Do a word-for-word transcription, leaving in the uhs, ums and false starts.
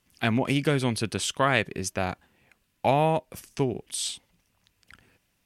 And what he goes on to describe is that our thoughts